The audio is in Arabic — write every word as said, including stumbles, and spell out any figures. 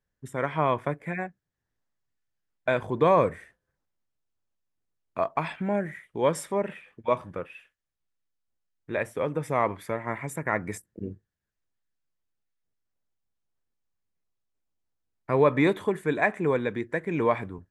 بصراحة فاكهة. آه خضار. آه أحمر وأصفر وأخضر. لا السؤال ده صعب بصراحة، أنا حاسك عجزتني. هو بيدخل في الأكل ولا بيتاكل لوحده؟